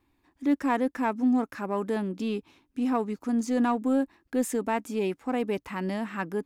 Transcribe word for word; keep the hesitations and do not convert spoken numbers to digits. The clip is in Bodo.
रोखा रोखा बुंहरखाबावदों दि बिहाव बिखुनजोनावबो गोसो बादियै फरायबाय थानो हागोत